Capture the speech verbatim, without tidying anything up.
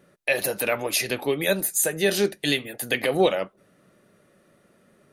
Этот рабочий документ содержит элементы договора.